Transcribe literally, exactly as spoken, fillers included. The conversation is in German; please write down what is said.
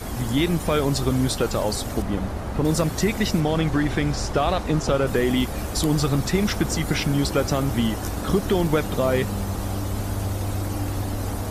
wie jeden Fall unsere Newsletter auszuprobieren. Von unserem täglichen Morning Briefing Startup Insider Daily zu unseren themenspezifischen Newslettern wie Krypto und Web drei,